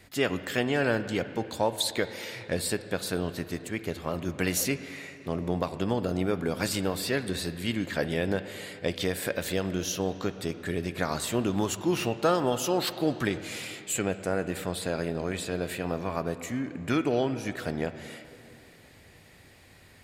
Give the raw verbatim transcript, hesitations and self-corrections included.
ukrainien lundi à Pokrovsk. Sept personnes ont été tuées, quatre-vingt-deux blessées dans le bombardement d'un immeuble résidentiel de cette ville ukrainienne. Kiev affirme de son côté que les déclarations de Moscou sont un mensonge complet. Ce matin, la défense aérienne russe, elle affirme avoir abattu deux drones ukrainiens